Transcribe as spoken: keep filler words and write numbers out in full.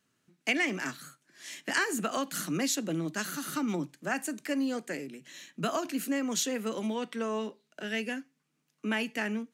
אין להם אח. ואז באות חמש הבנות החכמות והצדקניות האלה, באות לפני משה ואומרות לו, רגע, מה איתנו?